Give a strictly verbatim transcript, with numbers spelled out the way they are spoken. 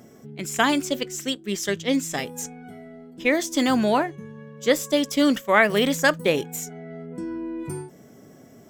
and scientific sleep research insights. Curious to know more? Just stay tuned for our latest updates.